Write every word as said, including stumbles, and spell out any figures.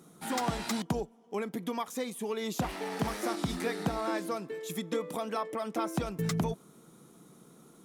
Sans un couteau, Olympique de Marseille sur les écharpes. Max à Y dans la zone, suffit de prendre la plantation. Faut